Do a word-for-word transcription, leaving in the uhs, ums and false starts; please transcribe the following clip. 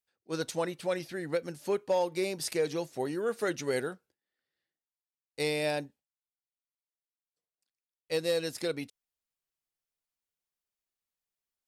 with a twenty twenty-three Rittman football game schedule for your refrigerator. And, and then it's going to be